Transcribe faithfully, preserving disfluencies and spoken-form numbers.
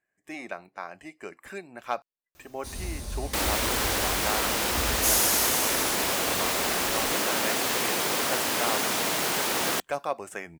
ตี้ต่างๆที่เกิดขึ้นนะครับทิโมธีชุบครับเก้าสิบเก้า เก้าสิบเก้าเปอร์เซ็นต์